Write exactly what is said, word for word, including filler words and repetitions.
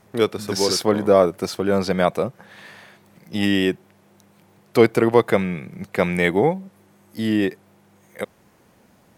Да те, да се свали, да, да те свали на земята. И той тръгва към, към него и